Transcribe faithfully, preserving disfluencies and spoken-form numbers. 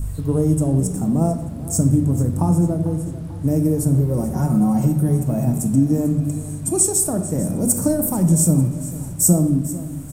The grades always come up. Some people are very positive about grades, negative. Some people are like, I don't know, I hate grades, but I have to do them. So let's just start there. Let's clarify just some, some